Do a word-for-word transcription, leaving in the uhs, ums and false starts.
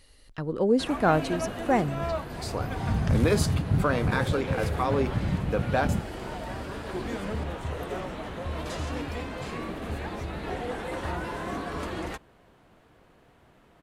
I will always regard you as a friend. Excellent. And this frame actually has probably the best.